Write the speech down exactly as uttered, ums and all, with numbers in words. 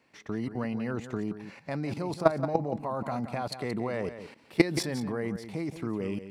Street, Rainier Street, and the Hillside Mobile Park on Cascade Way. Kids in grades K through eight